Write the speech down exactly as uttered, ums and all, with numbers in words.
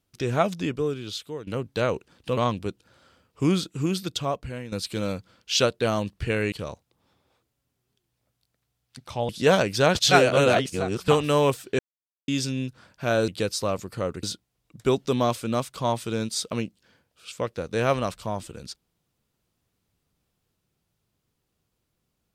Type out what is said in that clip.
They have the ability to score, no doubt. Don't get me wrong, but who's who's the top pairing that's gonna shut down Perry Kel? Call yeah, exactly. Not, I, I, I don't know if, if the season has Getzlav Ricard because built them off enough confidence. I mean, fuck that. They have enough confidence.